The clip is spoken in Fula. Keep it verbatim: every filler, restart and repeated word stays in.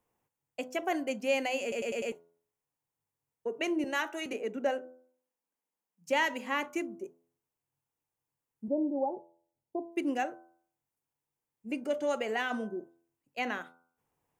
e capanɗe jeenayi e o ɓenni naatoyde e dudal jaabi haa tirde ngondiwal toppitngal liggotooɓe laamu ngu ena